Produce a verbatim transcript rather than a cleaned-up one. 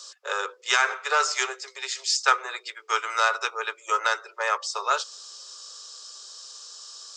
Ee, yani biraz yönetim bilişim sistemleri gibi bölümlerde böyle bir yönlendirme yapsalar